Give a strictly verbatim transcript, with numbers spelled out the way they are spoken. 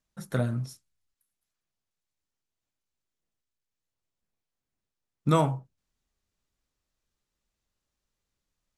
trans. No,